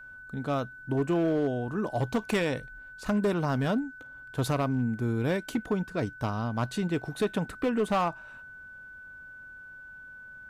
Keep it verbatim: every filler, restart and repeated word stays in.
그러니까 노조를 어떻게 상대를 하면 저 사람들의 키포인트가 있다. 마치 이제 국세청 특별조사